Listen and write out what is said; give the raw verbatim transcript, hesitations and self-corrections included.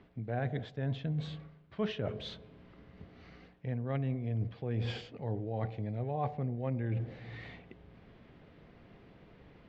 back extensions, push-ups, and running in place or walking. And I've often wondered,